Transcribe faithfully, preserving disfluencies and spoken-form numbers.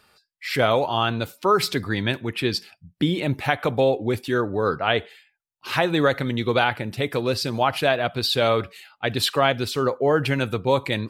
show on the first agreement, which is be impeccable with your word. I highly recommend you go back and take a listen, watch that episode. I describe the sort of origin of the book and